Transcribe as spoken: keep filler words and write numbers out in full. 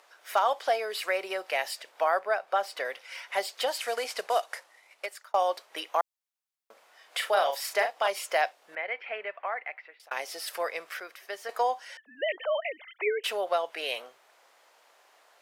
Foul Players radio guest Barbara Bustard has just released a book. It's called The Art of twelve Step-by-Step Meditative Art Exercises for Improved Physical, Mental, and Spiritual Well-Being.